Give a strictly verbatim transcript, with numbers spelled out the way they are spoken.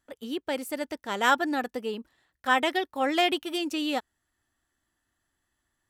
ഈ പരിസരത്ത് കലാപം നടത്തുകയും കടകൾ കൊള്ളയടിക്കുകയും ചെയ്യാ.